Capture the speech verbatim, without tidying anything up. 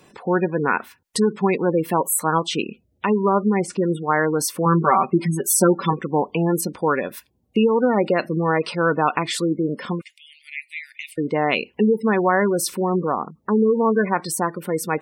supportive enough to the point where they felt slouchy. I love my Skims wireless form bra because it's so comfortable and supportive. The older I get, the more I care about actually being comfortable every day. And with my wireless form bra, I no longer have to sacrifice my